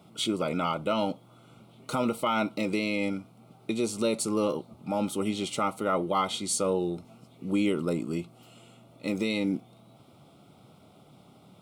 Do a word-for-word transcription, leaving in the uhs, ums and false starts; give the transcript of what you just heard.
She was like, "No, nah, I don't." Come to find, and then it just led to little moments where he's just trying to figure out why she's so weird lately. And then